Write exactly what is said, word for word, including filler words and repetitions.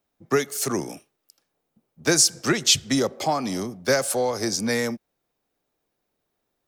break through. This breach be upon you, therefore his name